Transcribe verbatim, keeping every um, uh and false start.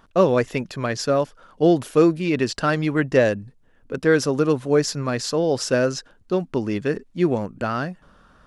Oh, I think to myself, old fogey, it is time you were dead. But there is a little voice in my soul says, don't believe it, you won't die.